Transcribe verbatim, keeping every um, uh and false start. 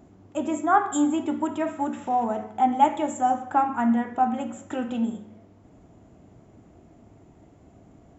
It is not easy to put your foot forward and let yourself come under public scrutiny.